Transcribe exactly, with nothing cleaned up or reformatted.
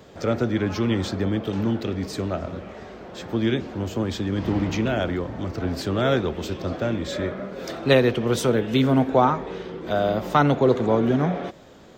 Si tratta di regioni a insediamento non tradizionale. Si può dire che non sono insediamento originario, ma tradizionale, dopo settanta anni sì. Lei ha detto, professore, vivono qua, eh, fanno quello che vogliono.